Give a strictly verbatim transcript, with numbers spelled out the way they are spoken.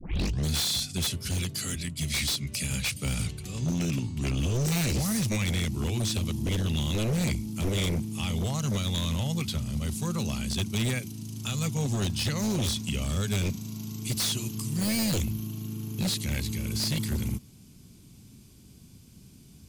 There's, there's a credit card that gives you some cash back. A little relief. Hey, why does my neighbor always have a greener lawn than me? I mean, I water my lawn all the time, I fertilize it, but yet I look over at Joe's yard and it's so green. This guy's got a secret in